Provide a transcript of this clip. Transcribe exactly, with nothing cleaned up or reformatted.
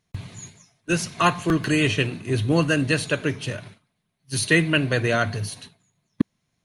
This artful creation is more than just a picture; it is a statement by the artist.